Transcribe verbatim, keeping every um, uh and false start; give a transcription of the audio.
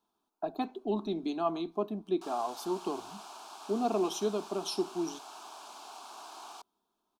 Aquest últim binomi pot implicar, al seu torn, una relació de pressuposició.